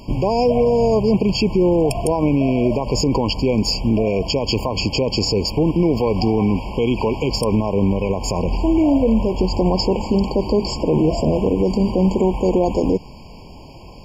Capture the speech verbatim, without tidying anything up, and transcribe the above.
Dar, în principiu, oamenii, dacă sunt conștienți de ceea ce fac și ceea ce se expun, nu văd un pericol extraordinar în relaxare. Cum binevenit aceste măsuri, fiindcă toți trebuie să ne pregătim pentru o perioadă de